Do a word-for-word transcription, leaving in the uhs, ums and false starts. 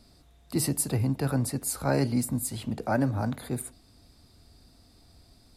Die Sitze der hinteren Sitzreihe ließen sich mit einem Handgriff